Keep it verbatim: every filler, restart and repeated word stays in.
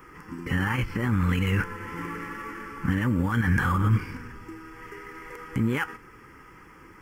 'Cause I certainly do. I don't want to know them. And yep,